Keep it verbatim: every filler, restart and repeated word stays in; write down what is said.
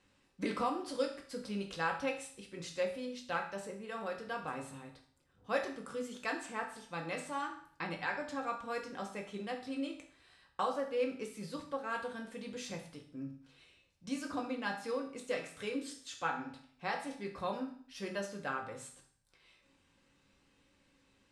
Willkommen zurück zur Klinik Klartext. Ich bin Steffi, stark, dass ihr wieder heute dabei seid. Heute begrüße ich ganz herzlich Vanessa, eine Ergotherapeutin aus der Kinderklinik. Außerdem ist sie Suchtberaterin für die Beschäftigten. Diese Kombination ist ja extrem spannend. Herzlich willkommen, schön, dass du da bist.